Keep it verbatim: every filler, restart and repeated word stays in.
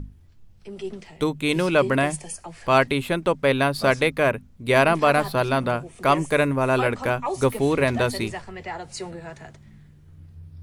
ਤੂੰ ਕਿਹਨੂੰ ਲੱਭਣੈ? ਪਾਰਟੀਸ਼ਨ ਤੋਂ ਪਹਿਲਾਂ ਸਾਡੇ ਘਰ ਗਿਆਰਾਂ ਬਾਰਾਂ ਸਾਲਾਂ ਦਾ ਕੰਮ ਕਰਨ ਵਾਲਾ ਲੜਕਾ ਗਫੂਰ ਰਹਿੰਦਾ ਸੀ.